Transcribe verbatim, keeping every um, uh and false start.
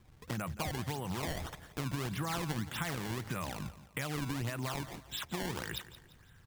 and a body full of roll into a drive entirely its own. L E D headlights, spoilers,